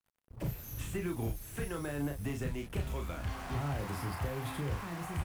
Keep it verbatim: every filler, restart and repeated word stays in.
C'est le groupe phénomène des années quatre-vingts. Hi, this is Dave Stewart. Hi, this is